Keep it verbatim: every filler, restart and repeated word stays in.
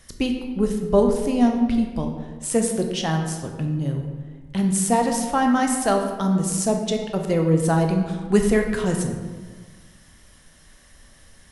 Speak with both the young people, says the Chancellor anew, and satisfy myself on the subject of their residing with their cousin.